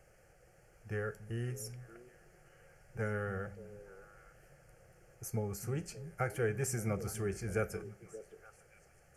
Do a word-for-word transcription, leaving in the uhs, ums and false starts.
there is the small switch. Actually, this is not a switch, it's just a